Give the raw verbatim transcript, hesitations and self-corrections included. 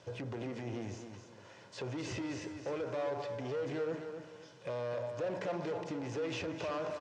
that you believe he is. So this is all about behavior. Uh, then come the optimization part.